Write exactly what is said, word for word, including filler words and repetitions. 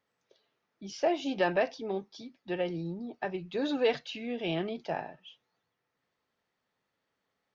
Il s'agit d'un bâtiment type de la ligne avec deux ouvertures et un étage.